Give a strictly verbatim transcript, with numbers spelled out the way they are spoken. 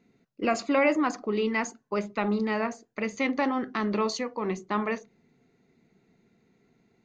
Las flores masculinas o estaminadas presentan un androceo con estambres